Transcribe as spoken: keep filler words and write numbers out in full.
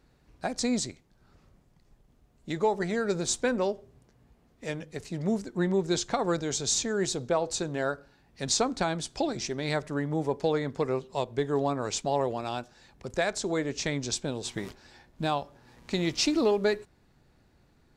That's easy. You go over here to the spindle, and if you move, remove this cover, there's a series of belts in there, and sometimes pulleys. You may have to remove a pulley and put a, a bigger one or a smaller one on, but that's a way to change the spindle speed. Now, can you cheat a little bit?